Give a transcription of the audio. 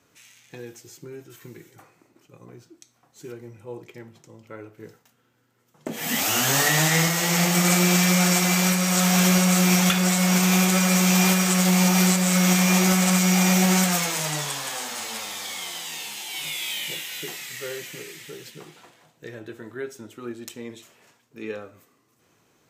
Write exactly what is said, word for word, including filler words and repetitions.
and it's as smooth as can be. So let me see if I can hold the camera still and try it up here. It's very smooth, very smooth. They have different grits, and it's really easy to change the uh,